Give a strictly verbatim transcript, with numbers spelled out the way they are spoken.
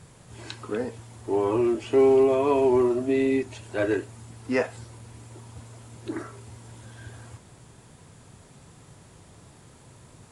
Great. Once alone meet. Is that it? Yes.